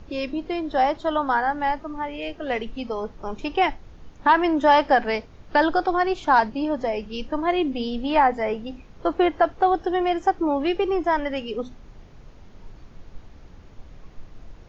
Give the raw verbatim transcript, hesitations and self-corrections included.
ये भी तो एंजॉय, चलो माना मैं तुम्हारी एक लड़की दोस्त हूँ, ठीक है, हम एंजॉय कर रहे, कल को तुम्हारी शादी हो जाएगी, तुम्हारी बीवी आ जाएगी, तो फिर तब तो वो तुम्हें मेरे साथ मूवी भी नहीं जाने देगी। उस